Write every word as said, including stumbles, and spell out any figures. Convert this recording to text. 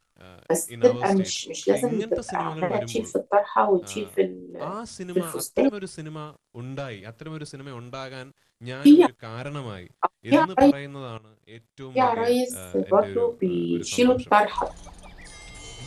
آه، بس in our تبقى state. مش مش لازم ഇങ്ങനത്തെ تبقى സിനിമകൾ عمالة تشيل വരുമ്പോൾ في الطرحة وتشيل في ال- ആ في സിനിമ الفستان. അത്തരമൊരു സിനിമ ഉണ്ടായി അത്തരമൊരു സിനിമ ഉണ്ടാകാൻ ഞാൻ في ഒരു കാരണമായി في എന്ന് عرايس പറയുന്നതാണ് ഏറ്റവും في വലിയ عرايس آه، എൻ്റെ برضو ഒരു ഒരു بيشيلوا സന്തോഷം. الطرحة